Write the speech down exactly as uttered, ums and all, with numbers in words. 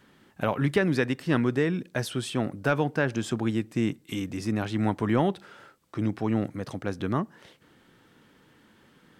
Alors, Lucas nous a décrit un modèle associant davantage de sobriété et des énergies moins polluantes que nous pourrions mettre en place demain.